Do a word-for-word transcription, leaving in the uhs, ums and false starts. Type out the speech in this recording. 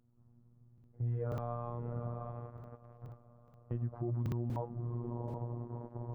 Et, euh, et du coup, au bout d'un moment,